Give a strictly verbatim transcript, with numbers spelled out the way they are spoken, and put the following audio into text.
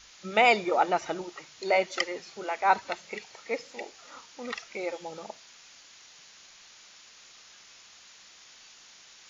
meglio alla salute leggere sulla carta scritto che su uno schermo, no?